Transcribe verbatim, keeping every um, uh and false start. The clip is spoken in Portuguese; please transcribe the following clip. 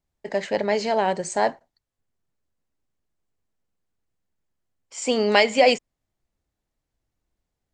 A cachoeira mais gelada, sabe? Sim, mas e aí?